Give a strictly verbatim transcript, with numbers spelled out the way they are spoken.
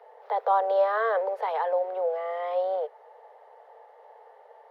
แต่ตอนเนี้ยมึงใส่อารมณ์อยู่ไง